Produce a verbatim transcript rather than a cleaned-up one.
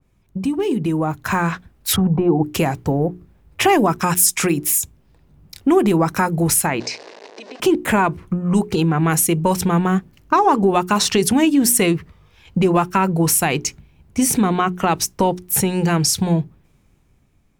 The way you dey waka too dey okay at all, try waka straight. No dey waka go side. The pikin crab look im mama say, but mama, how I go waka straight when you sef dey waka go side? This mama crab stop think am small.